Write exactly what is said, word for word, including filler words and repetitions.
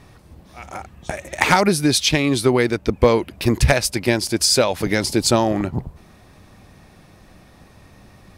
Uh, how does this change the way that the boat can test against itself, against its own